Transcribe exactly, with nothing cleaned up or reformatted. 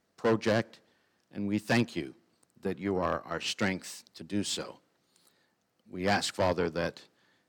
project, and we thank you that you are our strength to do so. We ask, Father, that